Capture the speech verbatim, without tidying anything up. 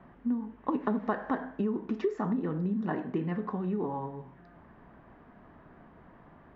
No. Oh, uh, but but you did you submit your name like they never call you or